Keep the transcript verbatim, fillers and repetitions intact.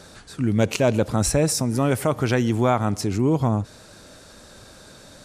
sous le matelas de la princesse en disant « il va falloir que j'aille y voir un de ces jours ».